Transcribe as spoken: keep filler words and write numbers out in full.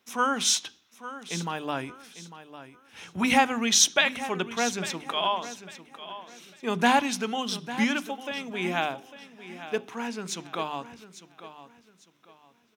first in my life. We have a respect for the presence of God. You know, that is the most beautiful thing we have. The presence of God.